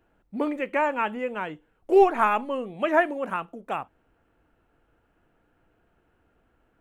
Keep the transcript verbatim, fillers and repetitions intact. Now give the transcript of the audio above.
มึงจะแก้งานนี้ยังไงกูถามมึงไม่ใช่มึงมาถามกูกลับ